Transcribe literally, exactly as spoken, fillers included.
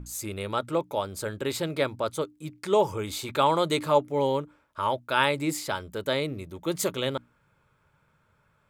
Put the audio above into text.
सिनेमांतलो concentration कॅम्पाचो इतलो हळशिकावणो देखाव पळोवन हांव कांय दीस शांततायेन न्हिदूंकच शकलें ना.